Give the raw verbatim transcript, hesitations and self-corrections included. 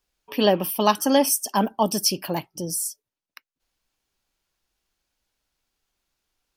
Popular with philatelists and oddity collectors.